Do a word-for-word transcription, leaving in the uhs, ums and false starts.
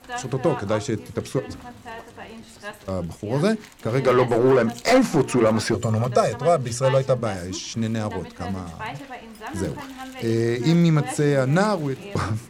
שאותו כדאי שתתאפסו על זה. הבחור הזה, כרגע לא ברור להם איפה צולם הסרטון או מתי, את רואה, בישראל לא הייתה בעיה, יש שני נערות, כמה... זהו. אם יימצא הנער, הוא יתפרף.